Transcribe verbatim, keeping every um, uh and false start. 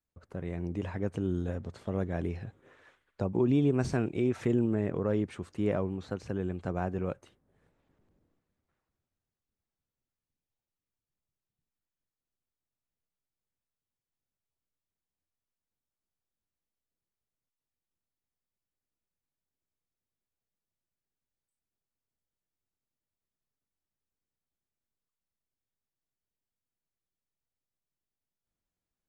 اكتر يعني، دي الحاجات اللي بتفرج عليها. طب قولي لي مثلا ايه فيلم قريب شفتيه او المسلسل اللي متابعاه دلوقتي؟